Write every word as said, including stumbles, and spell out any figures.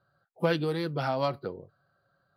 خوای گەورەیە بە هاوارتەوە